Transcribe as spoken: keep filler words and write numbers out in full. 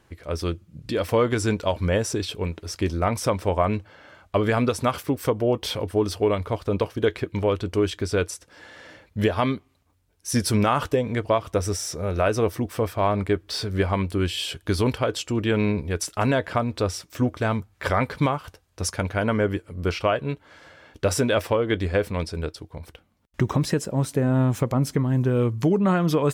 Also die Erfolge sind auch mäßig und es geht langsam voran. Aber wir haben das Nachtflugverbot, obwohl es Roland Koch dann doch wieder kippen wollte, durchgesetzt. Wir haben sie zum Nachdenken gebracht, dass es äh, leisere Flugverfahren gibt. Wir haben durch Gesundheitsstudien jetzt anerkannt, dass Fluglärm krank macht. Das kann keiner mehr bestreiten. Das sind Erfolge, die helfen uns in der Zukunft. Du kommst jetzt aus der Verbandsgemeinde Bodenheim, so aus